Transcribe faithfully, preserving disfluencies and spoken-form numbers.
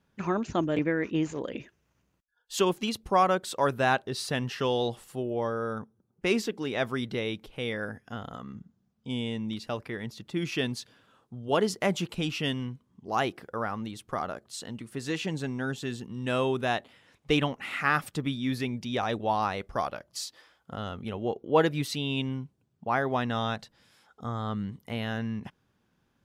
harm somebody very easily. So if these products are that essential for basically everyday care um, in these healthcare institutions, what is education like around these products? And do physicians and nurses know that they don't have to be using D I Y products? Um, you know, what what have you seen? Why or why not? Um, and